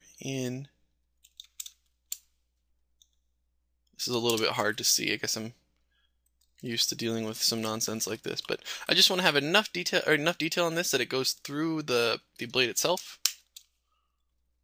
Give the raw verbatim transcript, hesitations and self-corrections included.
in. This is a little bit hard to see. I guess I'm used to dealing with some nonsense like this, but I just want to have enough detail or enough detail on this that it goes through the the blade itself.